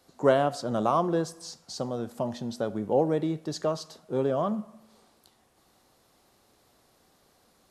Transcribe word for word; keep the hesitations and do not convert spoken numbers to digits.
graphs and alarm lists, some of the functions that we've already discussed early on.